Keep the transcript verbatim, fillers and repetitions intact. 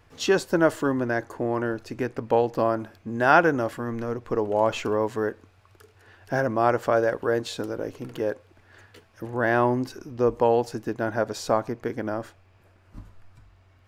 Just enough room in that corner to get the bolt on. Not enough room though to put a washer over it. I had to modify that wrench so that I can get around the bolts. It did not have a socket big enough.